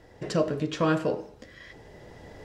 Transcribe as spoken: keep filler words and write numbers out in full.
top of your trifle.